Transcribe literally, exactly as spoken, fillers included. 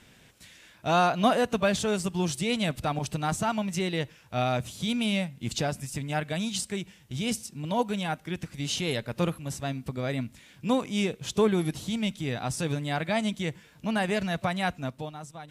Но это большое заблуждение, потому что на самом деле в химии, и в частности в неорганической, есть много неоткрытых вещей, о которых мы с вами поговорим. Ну и что любят химики, особенно неорганики? Ну, наверное, понятно по названию.